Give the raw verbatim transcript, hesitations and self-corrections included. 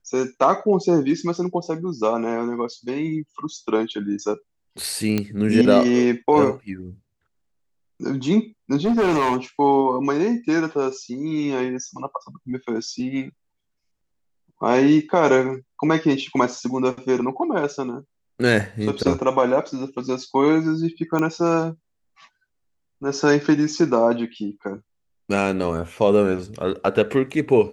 Você tá com o serviço, mas você não consegue usar, né? É um negócio bem frustrante ali, sabe? Sim, no geral E, é pô, horrível. o dia, in- o dia inteiro não, tipo, a manhã inteira tá assim, aí semana passada também foi assim. Aí, cara, como é que a gente começa segunda-feira? Não começa, né? É, Só precisa então. trabalhar, precisa fazer as coisas e fica nessa, nessa infelicidade aqui, cara. Ah, não, é foda mesmo. A- Até porque, pô,